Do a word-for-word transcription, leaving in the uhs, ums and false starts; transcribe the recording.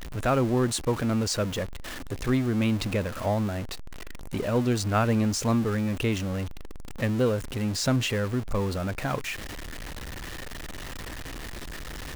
Without a word spoken on the subject, the three remained together all night, the elders nodding and slumbering occasionally, and Lilith getting some share of repose on a couch.